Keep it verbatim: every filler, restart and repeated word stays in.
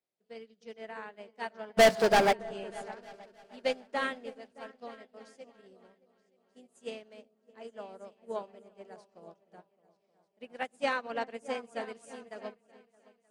per il generale Carlo Alberto Dalla Chiesa, i vent'anni per Falcone Borsellino, insieme ai loro uomini della scorta. Ringraziamo la presenza del sindaco